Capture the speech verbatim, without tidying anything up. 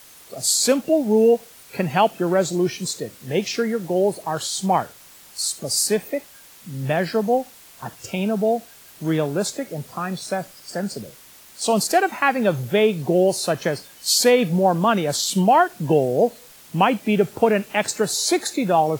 A simple rule can help your resolution stick. Make sure your goals are SMART. Specific, measurable, attainable, realistic, and time-sensitive. So instead of having a vague goal such as save more money, a SMART goal might be to put an extra sixty dollars